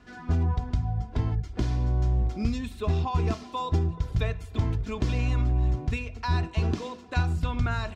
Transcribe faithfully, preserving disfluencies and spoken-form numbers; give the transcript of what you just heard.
Nu så har jag fått fett stort problem. Det är en gåta som är